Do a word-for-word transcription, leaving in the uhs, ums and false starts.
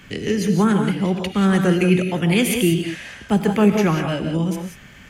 as one helped by the lead of an esky, but the boat driver was